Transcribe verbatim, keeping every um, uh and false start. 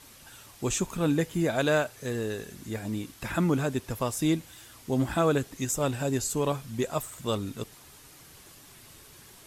وشكرا لك على يعني تحمل هذه التفاصيل ومحاولة إيصال هذه الصورة بأفضل